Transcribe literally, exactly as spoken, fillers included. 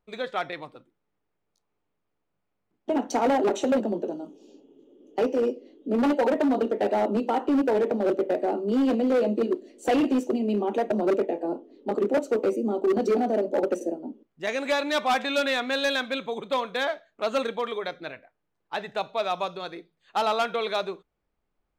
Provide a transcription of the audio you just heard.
ముందుగా స్టార్ట్ అయిపోతుంది. నాకు చాలా లక్షల్లో ఇన్కమ్ ఉంటుంది అన్న. అయితే మిమ్మల్ని పొగడటం మొదలు పెట్టాక, మీ పార్టీని పొగడటం మొదలు పెట్టాక, మీ ఎమ్మెల్యే ఎంపీలు సైడ్ తీసుకుని మేము మాట్లాడటం మొదలు పెట్టాక మాకు రిపోర్ట్స్ కొట్టేసి మాకు ఉన్న జీవనాధారాన్ని పోగొట్టేస్తారన్న. జగన్ గారిని పార్టీలోని ఎమ్మెల్యేలు ఎంపీలు పొగుడుతూ ఉంటే ప్రజలు రిపోర్ట్లు కొట్టేస్తున్నారట. అది తప్పదు, అబద్ధం. అది వాళ్ళు అలాంటి వాళ్ళు కాదు.